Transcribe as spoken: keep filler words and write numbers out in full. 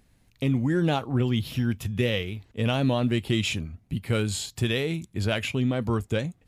And we're not really here today, and I'm on vacation because today is actually my birthday.